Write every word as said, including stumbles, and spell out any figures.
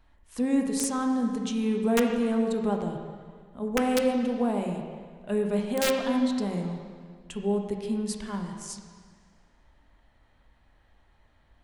Through the sun and the dew rode the elder brother, away and away, over hill and dale, toward the king's palace.